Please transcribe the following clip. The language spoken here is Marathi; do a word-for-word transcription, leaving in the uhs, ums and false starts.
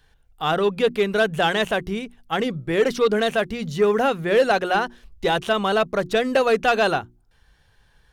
आरोग्य केंद्रात जाण्यासाठी आणि बेड शोधण्यासाठी जेवढा वेळ लागला त्याचा मला प्रचंड वैताग आला.